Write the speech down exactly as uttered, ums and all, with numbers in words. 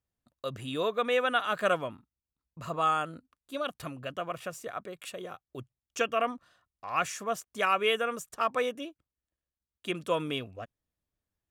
अभियोगमेव न अकरवम्। भवान् किमर्थं गतवर्षस्य अपेक्षया उच्चतरम् आश्वस्त्यावेदनं स्थापयति? किं त्वं मे वदानासि?